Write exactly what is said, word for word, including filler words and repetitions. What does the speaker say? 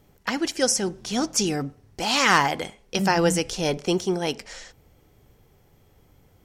I would feel so guilty or bad if mm-hmm. I was a kid, thinking like,